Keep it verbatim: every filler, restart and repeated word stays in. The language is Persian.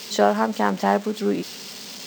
فشار هم کمتر بود روی